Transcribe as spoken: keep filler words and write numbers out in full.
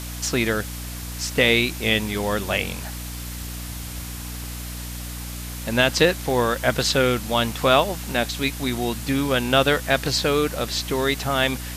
leader, stay in your lane. And that's it for episode one twelve. Next week we will do another episode of Storytime